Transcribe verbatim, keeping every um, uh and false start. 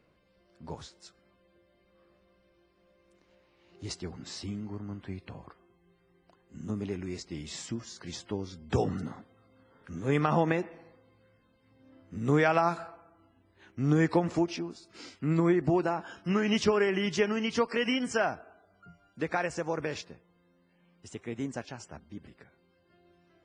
Ghosts. Este un singur mântuitor. Numele Lui este Iisus Hristos, Domnul. Nu-i Mahomet, nu-i Allah, nu-i Confucius, nu-i Buddha, nu-i nicio religie, nu-i nicio credință de care se vorbește. Este credința aceasta biblică.